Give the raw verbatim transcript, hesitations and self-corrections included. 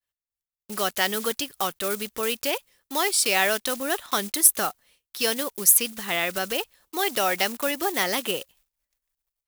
গতানুগতিক অটোৰ বিপৰীতে মই শ্বেয়াৰ অটোবোৰত সন্তুষ্ট কিয়নো উচিত ভাড়াৰ বাবে মই দৰ দাম কৰিব নালাগে।